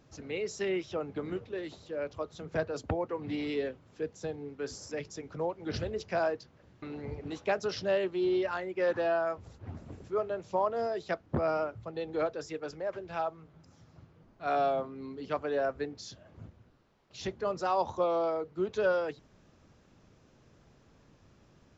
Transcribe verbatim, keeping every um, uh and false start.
mäßig und gemütlich. Äh, trotzdem fährt das Boot um die vierzehn bis sechzehn Knoten Geschwindigkeit. Ähm, nicht ganz so schnell wie einige der Führenden vorne. Ich habe äh, von denen gehört, dass sie etwas mehr Wind haben. Ähm, ich hoffe, der Wind schickt uns auch äh, gute